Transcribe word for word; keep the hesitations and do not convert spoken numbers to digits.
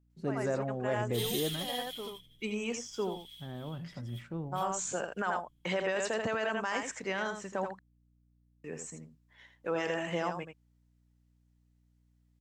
Eles eram o R B D, né? Isso. É, ué, fazer show. Nossa, não, Rebelde até eu era mais criança, então assim, eu era realmente